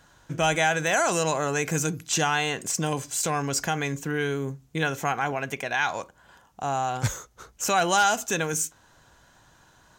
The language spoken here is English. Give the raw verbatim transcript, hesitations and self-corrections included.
bug out of there a little early because a giant snowstorm was coming through, you know, the front. I wanted to get out. Uh, so I left, and it was